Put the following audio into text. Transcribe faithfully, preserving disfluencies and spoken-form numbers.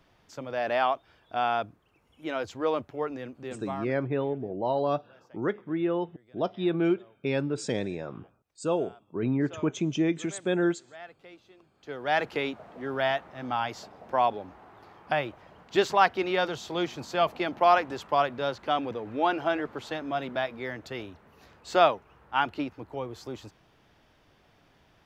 some of that out. Uh, you know, it's real important. The, the, it's the Yamhill, Molalla, Rick Reel, Lucky Amut, and the Sanium. So bring your so twitching jigs or spinners to eradicate your rat and mice problem. Hey, just like any other Solution Self-Chem product, this product does come with a one hundred percent money-back guarantee. So I'm Keith McCoy with Solutions.